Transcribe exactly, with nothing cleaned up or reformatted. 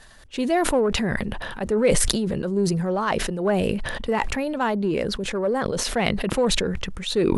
She therefore returned, at the risk even of losing her life in the way, to that train of ideas which her relentless friend had forced her to pursue.